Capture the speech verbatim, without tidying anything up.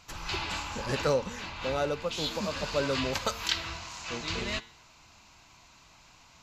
Ito, pangalan pa, Tupac ang kapal na mukha. Okay.